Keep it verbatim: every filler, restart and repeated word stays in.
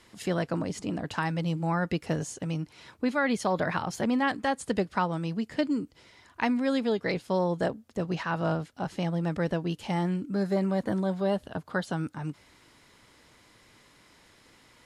feel like I'm wasting their time anymore because, I mean, we've already sold our house. I mean, that that's the big problem. I mean, we couldn't, I'm really, really grateful that, that we have a, a family member that we can move in with and live with. Of course, I'm, I'm